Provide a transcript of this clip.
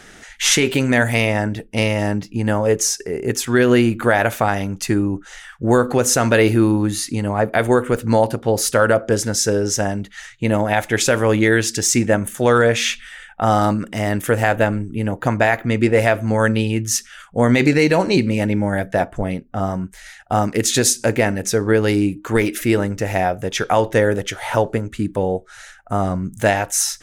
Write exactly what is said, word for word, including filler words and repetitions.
shaking their hand. And, you know, it's, it's really gratifying to work with somebody who's, you know, I've, I've worked with multiple startup businesses, and, you know, after several years to see them flourish, um, and for have them, you know, come back, maybe they have more needs, or maybe they don't need me anymore at that point. Um, um, it's just, again, it's a really great feeling to have that you're out there, that you're helping people. Um, that's,